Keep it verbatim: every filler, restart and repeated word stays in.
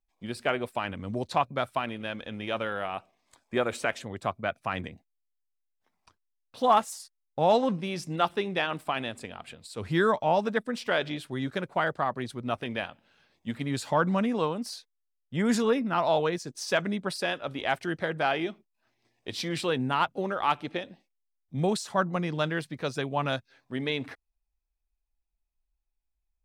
You just got to go find them. And we'll talk about finding them in the other, uh, the other section where we talk about finding. Plus, all of these nothing down financing options. So here are all the different strategies where you can acquire properties with nothing down. You can use hard money loans. Usually, not always, it's seventy percent of the after repaired value. It's usually not owner occupant. Most hard money lenders, because they want to remain